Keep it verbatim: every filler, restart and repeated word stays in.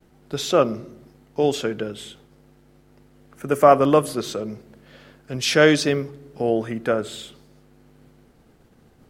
the Son also does. For the Father loves the Son and shows him all he does.